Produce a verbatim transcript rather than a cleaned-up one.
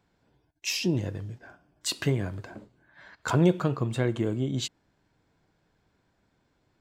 추진해야 됩니다. 집행해야 합니다. 강력한 검찰개혁이